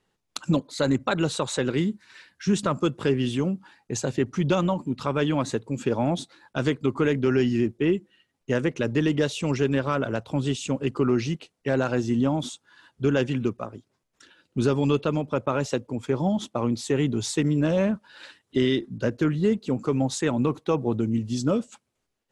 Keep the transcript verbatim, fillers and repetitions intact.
Non, ça n'est pas de la sorcellerie, juste un peu de prévision. Et ça fait plus d'un an que nous travaillons à cette conférence avec nos collègues de l'E I V P et avec la délégation générale à la transition écologique et à la résilience de la ville de Paris. Nous avons notamment préparé cette conférence par une série de séminaires et d'ateliers qui ont commencé en octobre deux mille dix-neuf